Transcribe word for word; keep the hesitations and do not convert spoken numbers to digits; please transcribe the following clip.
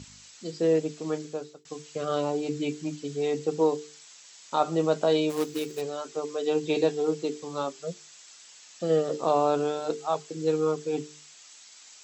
जैसे रिकमेंड कर सकता हूँ कि हाँ, ये देखनी चाहिए। देखो आपने बताई वो देख लेना तो मैं ज़रूर ट्रेलर ज़रूर देखूँगा आपका। अ, और आपके लिए मैं फिर